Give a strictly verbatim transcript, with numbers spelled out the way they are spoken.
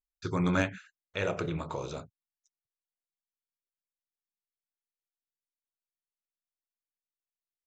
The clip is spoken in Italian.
secondo me è la prima cosa.